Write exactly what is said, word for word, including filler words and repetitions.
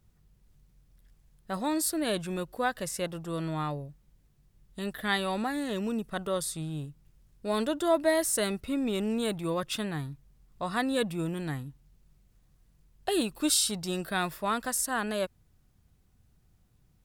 Ɛhɔ nso na adwumakuo akɛse dodoɔ no awo. Nkran yɛ ɔman a emu nnipa dɔɔso yie. Wɔn dodoɔ bɛyɛ sɛ mpem mmienu ne aduɔwɔtwe nan, ɔha ne aduonu nan. Eyi Kushi di nkranfoɔ ankasa a na yɛ